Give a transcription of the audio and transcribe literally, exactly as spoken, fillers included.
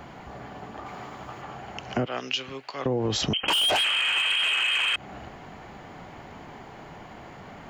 Оранжевую корову смотрю.